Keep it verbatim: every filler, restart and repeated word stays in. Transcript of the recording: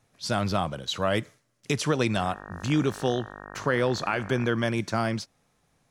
Sounds ominous, right? It's really not. Beautiful trails. I've been there many times.